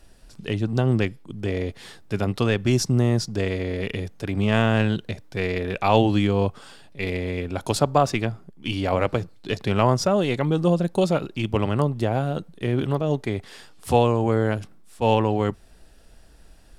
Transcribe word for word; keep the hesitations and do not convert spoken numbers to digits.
ellos dan de, de, de tanto de business, de eh, streamear, este, audio, eh, las cosas básicas. Y ahora pues estoy en lo avanzado y he cambiado dos o tres cosas. Y por lo menos ya he notado que follower, follower,